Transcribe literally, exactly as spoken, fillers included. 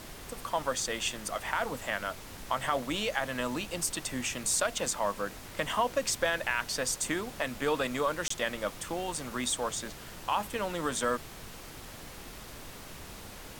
of conversations I've had with Hannah on how we at an elite institution such as Harvard can help expand access to and build a new understanding of tools and resources often only reserved